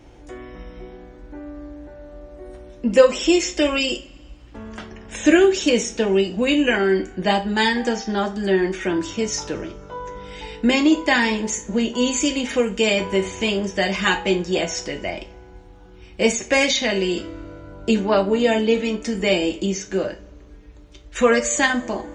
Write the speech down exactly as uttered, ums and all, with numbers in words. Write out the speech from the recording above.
Though history, through history, we learn that man does not learn from history. Many times we easily forget the things that happened yesterday, especially if what we are living today is good. For example,